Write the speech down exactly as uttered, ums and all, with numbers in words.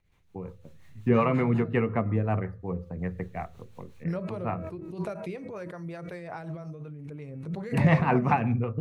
respuesta. Y ahora mismo yo quiero cambiar la respuesta en este caso. Porque, no, pero tú, tú estás a tiempo de cambiarte al bando de lo inteligente. Porque al bando.